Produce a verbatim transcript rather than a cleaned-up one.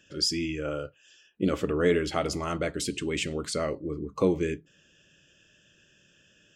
to see, uh, you know, for the Raiders, how this linebacker situation works out with, with COVID.